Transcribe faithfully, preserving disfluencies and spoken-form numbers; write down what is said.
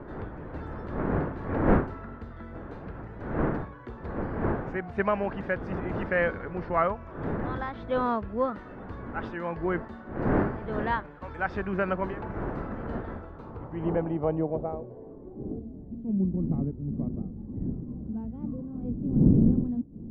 C'est maman qui fait qui fait mouchoir? Non, l'acheter en gros. L'acheter en gros. dix dollars. L'acheter douzaine combien? dix dollars. Et puis lui-même, il vend comme ça. Qui sont les gens comme ça avec mouchoir ça?